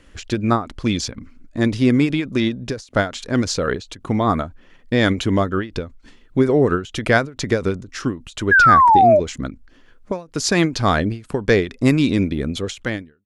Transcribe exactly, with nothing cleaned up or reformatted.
which did not please him, and he immediately dispatched emissaries to Cumana and to Margarita, with orders to gather together the troops to attack the Englishmen, while at the same time he forbade any Indians or Spaniards